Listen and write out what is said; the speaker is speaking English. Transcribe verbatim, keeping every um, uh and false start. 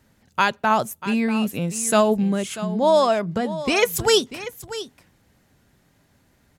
our thoughts, theories, our thoughts, and theories, so and much so more. Much but more. This week, this week,